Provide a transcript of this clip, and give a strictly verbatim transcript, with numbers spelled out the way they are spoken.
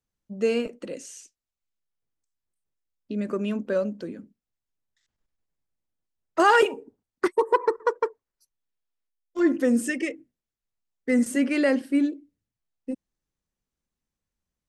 D tres. Y me comí un peón tuyo. ¡Ay! Uy, pensé que, pensé que el alfil...